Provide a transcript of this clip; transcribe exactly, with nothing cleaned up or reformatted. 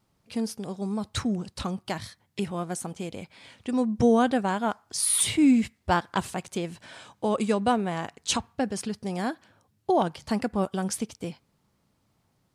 kunsten å romme to tanker i hodet samtidig. Du må både være supereffektiv og jobbe med kjappe beslutninger, og tenke på langsiktig